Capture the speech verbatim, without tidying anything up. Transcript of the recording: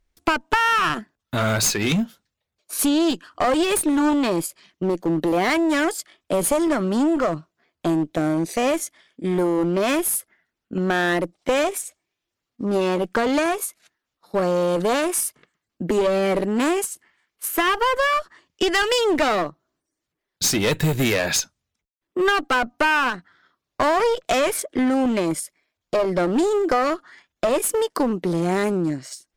¡Papá! ¿Ah, sí? Sí, hoy es lunes. Mi cumpleaños es el domingo. Entonces, lunes, martes, miércoles, jueves, viernes, sábado y domingo. Siete días. No, papá. Hoy es lunes. El domingo es mi cumpleaños.